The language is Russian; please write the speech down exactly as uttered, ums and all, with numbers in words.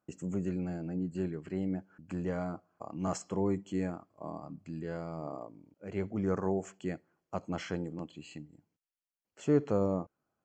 есть выделенное на неделю время для настройки, для регулировки отношений внутри семьи. Все это